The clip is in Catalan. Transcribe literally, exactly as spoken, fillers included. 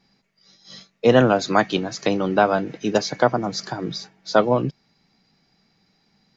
Eren les màquines que inundaven i dessecaven els camps, segons